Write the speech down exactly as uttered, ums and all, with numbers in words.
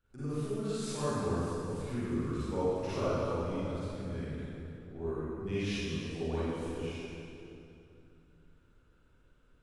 In the fullest farm north of Three Rivers dwelt the tribe called the Atacamaine, or Nation of the Whitefish.